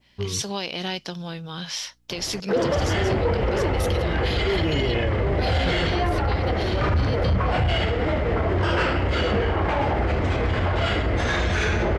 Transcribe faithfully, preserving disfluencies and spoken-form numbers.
うん。すごい偉いと思います。ってすぎめちゃくちゃ先生もわかりませんですけど。いやいやいやいや、もう。えー、すごいな。えー、で